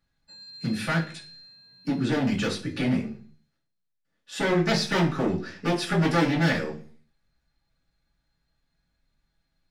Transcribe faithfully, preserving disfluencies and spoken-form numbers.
In fact, it was only just beginning. So this phone call, it's from the Daily Mail.